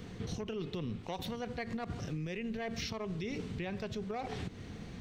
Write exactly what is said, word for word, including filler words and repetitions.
hotel তুন Cox's Bazar Teknaf marine drive সড়ক দিয়ে প্রিয়াঙ্কা চোপড়া